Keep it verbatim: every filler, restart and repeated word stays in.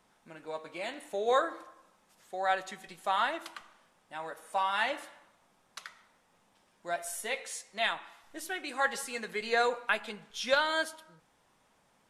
I'm going to go up again. Four. Four out of two fifty-five. Now we're at five. We're at six. Now, this may be hard to see in the video. I can just